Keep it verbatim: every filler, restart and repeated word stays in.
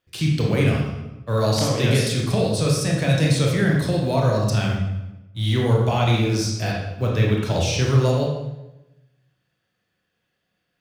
keep the weight on them, or else oh, they yes. get too cold. So it's the same kind of thing. So if you're in cold water all the time, your body is at what they would call shiver level.